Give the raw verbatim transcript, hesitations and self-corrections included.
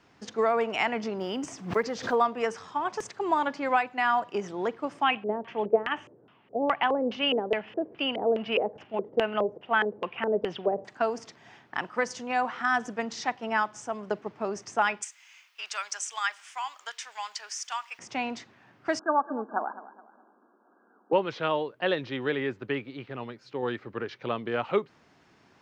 growing energy needs. British Columbia's hottest commodity right now is liquefied natural gas, or L N G. Now, there are fifteen L N G export terminals planned for Canada's west coast, and Christian Yeo has been checking out some of the proposed sites. He joins us live from the Toronto Stock Exchange. Christian, welcome to Pella. Well, Michelle, L N G really is the big economic story for British Columbia. Hope